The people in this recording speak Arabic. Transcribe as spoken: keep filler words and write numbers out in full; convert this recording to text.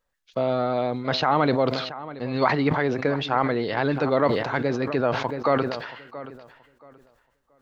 فمش عملي برضه ان الواحد يجيب حاجه زي كده، مش عملي. هل انت جربت حاجه زي كده؟ فكرت؟